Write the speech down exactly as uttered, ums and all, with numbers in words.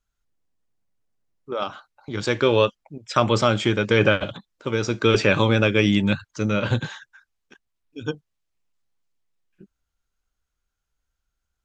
是啊，有些歌我唱不上去的，对的，特别是歌前后面那个音呢，真的